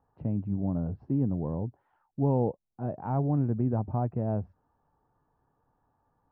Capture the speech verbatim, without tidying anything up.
change you want to see in the world. Well, I, I wanted to be the podcast